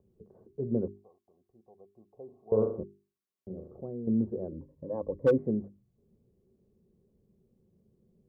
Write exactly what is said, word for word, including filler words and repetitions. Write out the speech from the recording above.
administration, people that do casework and you know, claims and, and applications.